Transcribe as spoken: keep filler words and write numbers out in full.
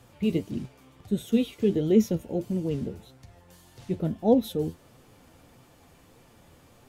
repeatedly to switch through the list of open windows. You can also